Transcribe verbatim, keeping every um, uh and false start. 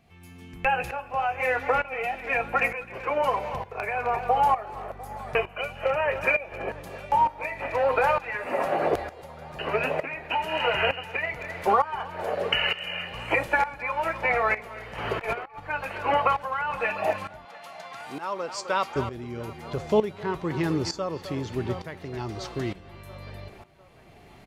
Got a couple out here in front of me. That's been a pretty good score. I got my bar. Some good tonight, too. All big school down here. With this big pool, there's a big rock. Just out of the ordinary. There's all kinds of schools up around it. Now let's stop the video to fully comprehend the subtleties we're detecting on the screen.